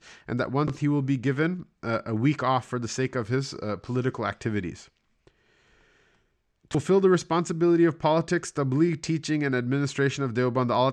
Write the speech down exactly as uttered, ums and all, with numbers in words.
and that once he will be given uh, a week off for the sake of his uh, political activities. To fulfill the responsibility of politics, tabligh, teaching, and administration of Deoband,